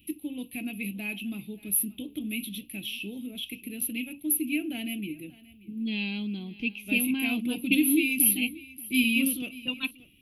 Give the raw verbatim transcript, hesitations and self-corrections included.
Se colocar, na verdade, uma roupa assim totalmente de cachorro, eu acho que a criança nem vai conseguir andar, né, amiga? Não, não. Tem que vai ser uma, ficar um uma pouco peluca, difícil. Né? E isso. Uma